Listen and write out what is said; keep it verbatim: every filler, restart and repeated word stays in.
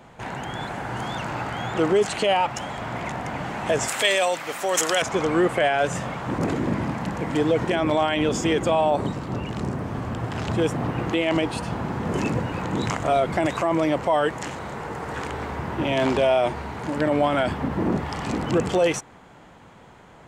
The ridge cap has failed before the rest of the roof has. If you look down the line, you'll see it's all just damaged, uh, kind of crumbling apart, and uh, we're going to want to replace